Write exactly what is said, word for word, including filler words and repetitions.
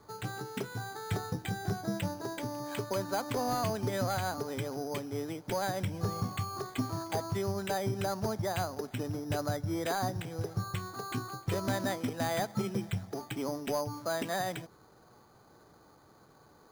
Wenzako waolewa we uolewi kwani we, ati una ila moja usemi na majirani we, sema na ila ya pili ukiongwa ufanani.